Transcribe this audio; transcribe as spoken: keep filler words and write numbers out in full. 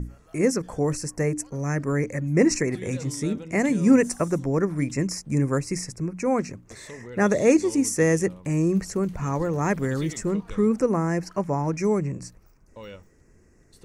is, of course, the state's library administrative agency and a unit of the Board of Regents, University System of Georgia. Now, the agency says it aims to empower libraries to improve the lives of all Georgians.